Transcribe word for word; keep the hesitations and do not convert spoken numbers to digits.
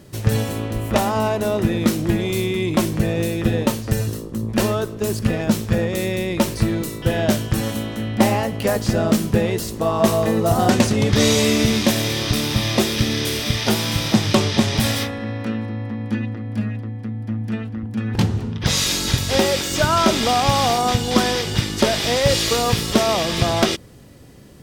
Finally we made it, put this campaign to bed, and catch some baseball on T V. It's a long way to April from